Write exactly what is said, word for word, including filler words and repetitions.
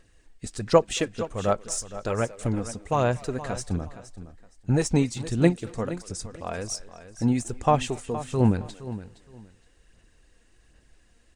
is to drop ship the products direct from your supplier to the customer. And this needs you to link your products to suppliers and use the partial fulfillment.